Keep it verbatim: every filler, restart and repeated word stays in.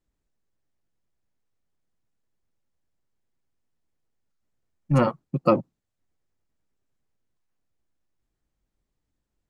نعم بالطبع.